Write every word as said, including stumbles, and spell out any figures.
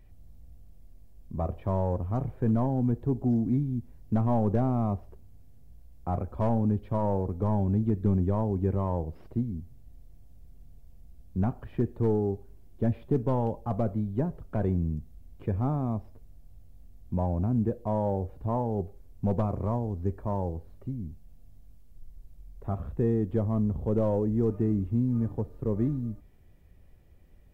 بر چار حرف نام تو گویی نهاده است ارکان چارگانه دنیای راستی. نقش تو گشته با ابدیت قرین که هست مانند آفتاب مبراز کاستی. تخت جهان خدایی و دیهیم خسروی